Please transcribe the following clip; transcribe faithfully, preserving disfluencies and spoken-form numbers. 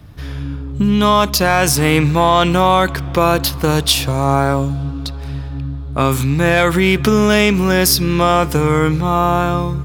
not as a monarch but the child of Mary, blameless mother mild.